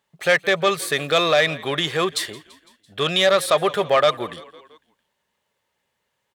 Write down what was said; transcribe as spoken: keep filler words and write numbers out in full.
Inflatable single line ଗୁଡ଼ି ହେଉଛି ଦୁନିଆର ସବୁଠୁ ବଡ଼ ଗୁଡ଼ି ।